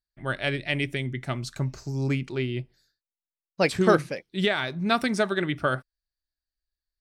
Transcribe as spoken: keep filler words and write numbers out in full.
where anything becomes completely like too, perfect. Yeah, nothing's ever going to be perfect.